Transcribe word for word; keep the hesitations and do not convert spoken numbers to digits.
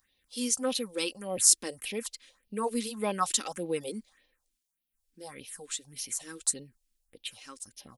He is not a rake nor a spendthrift, nor will he run off to other women." Mary thought of Missus Houghton, but she held her tongue.